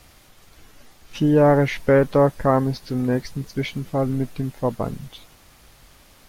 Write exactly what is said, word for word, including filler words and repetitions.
Vier Jahre später kam es zum nächsten Zwischenfall mit dem Verband.